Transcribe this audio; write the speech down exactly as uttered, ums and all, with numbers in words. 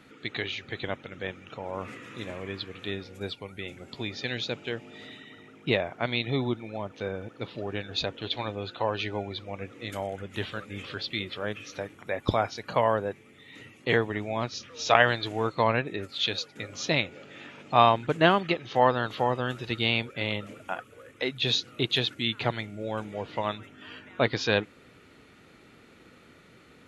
because you're picking up an abandoned car. You know, it is what it is, and this one being a police interceptor. Yeah, I mean, who wouldn't want the, the Ford Interceptor? It's one of those cars you've always wanted in all the different Need for Speeds, right? It's that, that classic car that everybody wants. Sirens work on it. It's just insane. Um, but now I'm getting farther and farther into the game, and uh, it just it just becoming more and more fun. Like I said,